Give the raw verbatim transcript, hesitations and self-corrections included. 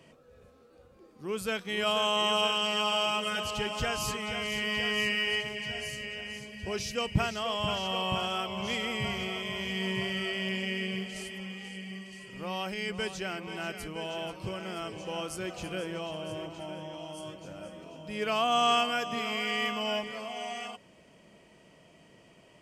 روز قیامت که کسی پشت و پناهم نیست، راهی به جنت وا کنم با ذکر یا مادر. دیر آمدیم و